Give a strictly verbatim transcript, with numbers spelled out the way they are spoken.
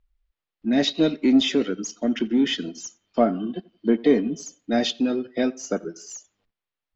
National Insurance Contributions Fund, Britain's national health service.